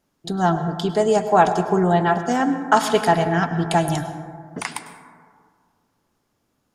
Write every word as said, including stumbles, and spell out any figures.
Ditudan Wikipediako artikuluen artean, Afrikarena bikaina.